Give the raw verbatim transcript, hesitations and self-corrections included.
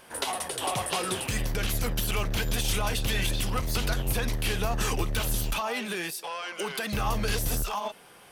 Hallo X Y, bitte schleich dich. Du Raps sind Akzentkiller und das ist peinlich. Und dein Name ist es auch.